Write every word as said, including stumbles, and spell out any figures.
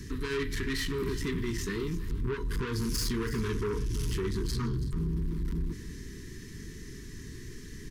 A very traditional nativity scene. What presents do you reckon they brought Jesus?